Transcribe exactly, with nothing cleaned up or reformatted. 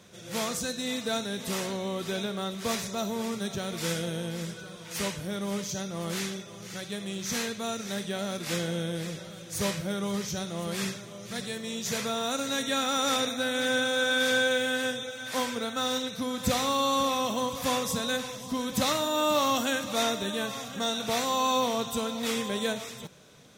واسه دیدن تو دل من باز بهونه کرده، صبح روشنایی مگه میشه بر نگرده، صبح روشنایی مگه میشه بر نگرده. عمر من کوتاه و فاصله کوتاه، وعده من با تو نیمه